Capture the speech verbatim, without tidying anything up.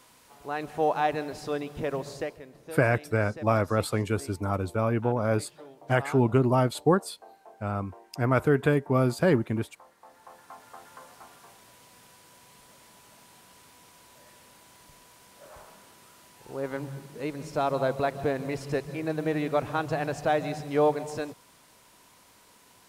Lane four, Aiden Sweeney Kettle second. Fact that live wrestling just is not as valuable as actual good live sports. Um, and my third take was, hey, we can just... Even, even start, although Blackburn missed it. In in the middle, you've got Hunter, Anastasius and Jorgensen.